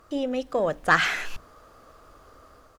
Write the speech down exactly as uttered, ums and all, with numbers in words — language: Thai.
พี่ไม่โกรธจ้ะ